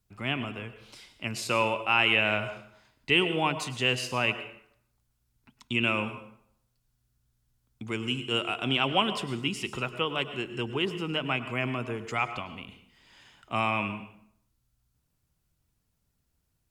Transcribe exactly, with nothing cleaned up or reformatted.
grandmother. And so I uh, didn't want to just like, you know, release. Uh, I mean, I wanted to release it because I felt like the, the wisdom that my grandmother dropped on me. Um,